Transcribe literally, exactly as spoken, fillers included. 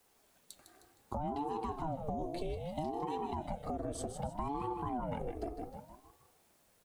Condivida con pochi e non occorre sostanzialmente.